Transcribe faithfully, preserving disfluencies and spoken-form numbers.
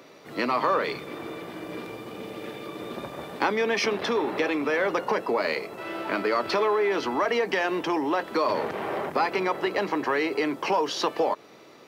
in a hurry. Ammunition, too, getting there the quick way. And the artillery is ready again to let go, backing up the infantry in close support.